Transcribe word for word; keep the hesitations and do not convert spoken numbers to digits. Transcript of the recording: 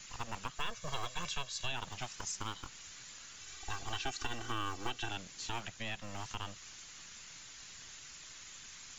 محمد دخل فقال شاب صغير أنا شفته الصراحة، أنا شفت إنها موجهة للشباب الكبير، إنه مثلا